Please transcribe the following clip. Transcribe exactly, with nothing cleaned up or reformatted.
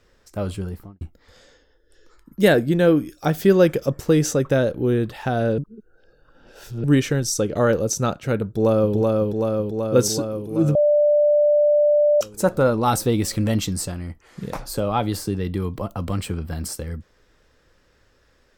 That was really funny. Yeah, you know, I feel like a place like that would have reassurance. Like, all right, let's not try to blow, blow, blow, blow, let's, blow, blow. It's at the Las Vegas Convention Center. Yeah. So obviously they do a, bu- a bunch of events there.